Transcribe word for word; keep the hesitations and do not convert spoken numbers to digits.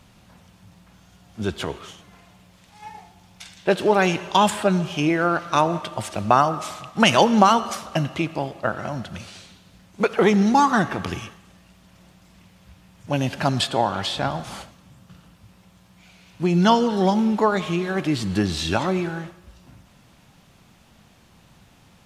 the truth. That's what I often hear out of the mouth, my own mouth and the people around me. But remarkably, when it comes to ourselves, we no longer hear this desire